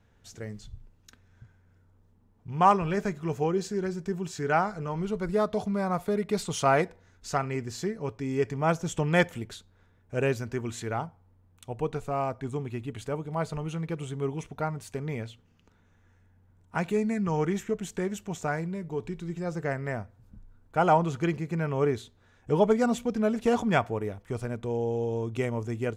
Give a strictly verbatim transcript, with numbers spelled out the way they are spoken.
Strange. Μάλλον λέει θα κυκλοφορήσει Resident Evil σειρά. Νομίζω, παιδιά, το έχουμε αναφέρει και στο site σαν είδηση ότι ετοιμάζεται στο Netflix Resident Evil σειρά. Οπότε θα τη δούμε και εκεί, πιστεύω, και μάλιστα νομίζω είναι και τους δημιουργούς που κάνουν τις ταινίες. Αν και είναι νωρίς, ποιο πιστεύεις πως θα είναι γκοτί του δύο χιλιάδες δεκαεννέα? Καλά, όντως Green Kick είναι νωρίς. Εγώ, παιδιά, να σας πω την αλήθεια, έχω μια απορία ποιο θα είναι το Game of the Year